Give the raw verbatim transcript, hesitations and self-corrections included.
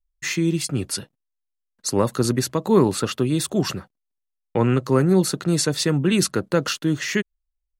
ресницы. Славка забеспокоился, что ей скучно. Он наклонился к ней совсем близко, так что их щеки